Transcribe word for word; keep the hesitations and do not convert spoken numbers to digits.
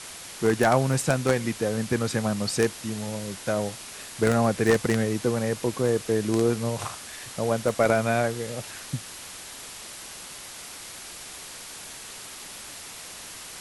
Pero ya uno estando en literalmente, no sé, mano, séptimo, octavo, ver una materia de primerito con ese poco de peludos, no, no aguanta para nada, weón.